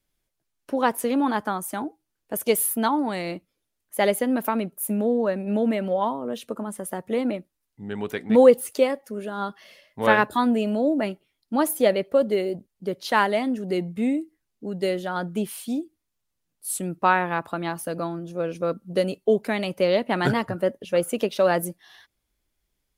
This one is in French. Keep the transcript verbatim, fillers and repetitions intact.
pour attirer mon attention. Parce que sinon, euh, ça laissait de me faire mes petits mots, euh, mots mémoire, là, je sais pas comment ça s'appelait, mais mémotechnique. Mots étiquette ou genre ouais. faire apprendre des mots. Ben, moi, s'il n'y avait pas de, de challenge ou de but ou de genre défi, tu me perds à la première seconde. Je vais, je vais donner aucun intérêt. Puis à un moment donné, elle a comme fait, je vais essayer quelque chose. Elle a dit,